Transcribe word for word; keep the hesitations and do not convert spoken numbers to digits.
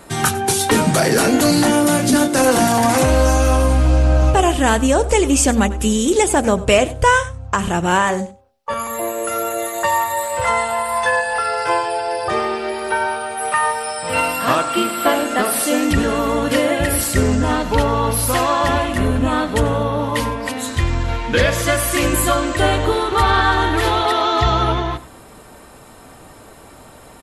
Bailando una bachata la. Para Radio Televisión Martí les habló Berta Arrabal. Aquí falta, señores, una voz, hay una voz de ese sinsonte cubano.